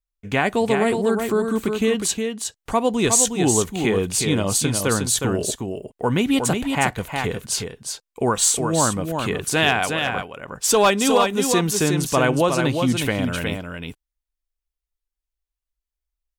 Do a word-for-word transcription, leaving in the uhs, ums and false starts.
Gaggle the right word for a group of kids? kids? Probably a Probably school, a school of, kids, of kids, you know, since, you know, they're, since in they're in school. Or maybe it's, or maybe a, pack it's a pack of kids. kids. Or a swarm, or a swarm of kids. Of kids. Ah, whatever. Ah, whatever. So I knew so of I knew The Simpsons, Simpsons, but I wasn't, but I wasn't a huge fan, fan or anything.